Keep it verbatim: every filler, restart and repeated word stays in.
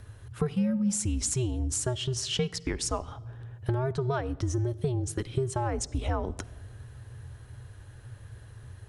For here we see scenes such as Shakespeare saw, and our delight is in the things that his eyes beheld.